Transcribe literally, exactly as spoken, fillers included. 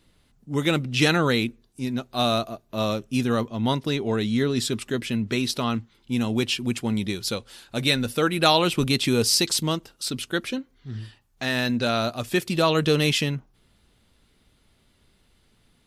we're going to generate in uh, uh, either a, a monthly or a yearly subscription based on, you know, which which one you do. So again, the thirty dollars will get you a six month subscription, mm-hmm. and uh, a fifty dollars donation